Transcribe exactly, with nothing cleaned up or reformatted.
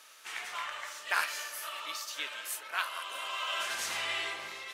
Das ist hier die Frage.